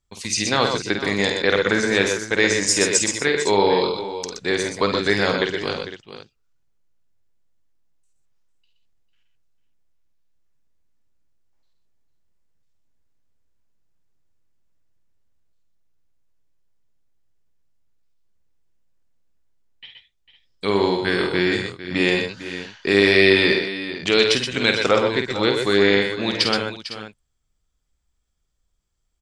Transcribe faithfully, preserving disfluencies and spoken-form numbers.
oficina o usted tenía, era presencial, presencial siempre o de vez en cuando te dejaban virtual? Ok, ok, bien. Eh, yo de hecho el primer trabajo que tuve fue mucho antes